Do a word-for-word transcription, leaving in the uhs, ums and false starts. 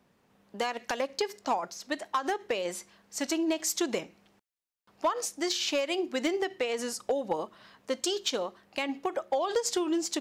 their collective thoughts with other pairs sitting next to them. Once this sharing within the pairs is over, the teacher can put all the students